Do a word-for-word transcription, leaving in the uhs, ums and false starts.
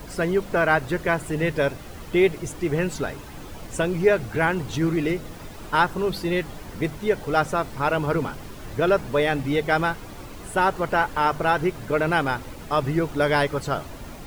संयुक्त राज्यका senator Ted स्टिभेन्सलाई सङ्घीय ग्रान्ड ज्युरीले आफ्नो सिनेट वित्तीय खुलासा फारमहरूमा गलत बयान दिएकामा सातवटा आपराधिक गणनामा अभियोग लगाएको छ।